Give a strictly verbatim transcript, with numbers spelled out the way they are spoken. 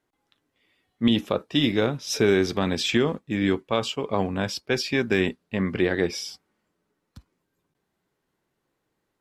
Mi fatiga se desvaneció y dio paso a una especie de embriaguez.